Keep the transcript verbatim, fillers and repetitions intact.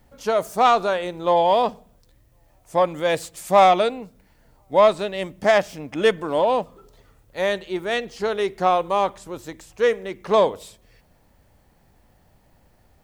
Her father-in-law von Westphalen was an impassioned liberal, and eventually Karl Marx was extremely close